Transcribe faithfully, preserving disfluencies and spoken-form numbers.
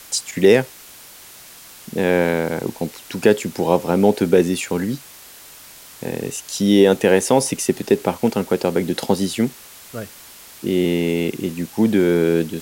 titulaire, euh, ou qu'en tout cas tu pourras vraiment te baser sur lui. Euh, ce qui est intéressant, c'est que c'est peut-être par contre un quarterback de transition. Ouais. Et, et du coup, de, de